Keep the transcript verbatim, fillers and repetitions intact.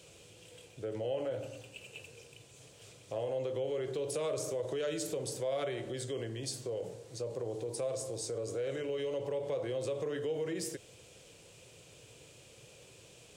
demone, a on onda govori to carstvo, ako ja istom stvari izgonim isto, zapravo to carstvo se razdelilo i ono propada i on zapravo i govori istinu.